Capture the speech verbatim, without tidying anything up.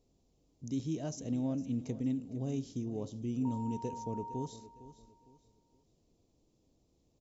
Did he ask anyone in cabinet why he was being nominated for the post?